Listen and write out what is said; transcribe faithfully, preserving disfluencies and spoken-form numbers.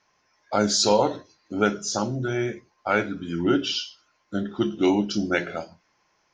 I thought that someday I'd be rich and could go to Mecca.